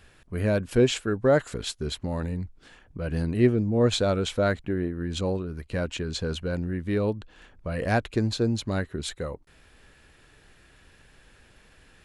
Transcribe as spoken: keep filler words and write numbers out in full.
We had fish for breakfast this morning, but an even more satisfactory result of the catches has been revealed by Atkinson's microscope.